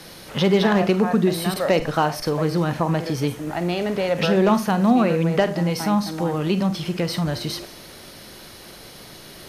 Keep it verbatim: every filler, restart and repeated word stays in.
J'ai déjà arrêté beaucoup de suspects grâce au réseau informatisé. Je lance un nom et une date de naissance pour l'identification d'un suspect.